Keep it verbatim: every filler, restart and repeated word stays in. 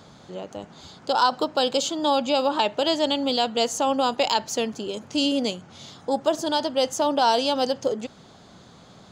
जाता है। तो आपको परकशन नोट जो है वो हाइपर रेजोनेंट मिला, ब्रेथ साउंड वहाँ पे एब्सेंट थी थी ही नहीं। ऊपर सुना तो ब्रेथ साउंड आ रही है, मतलब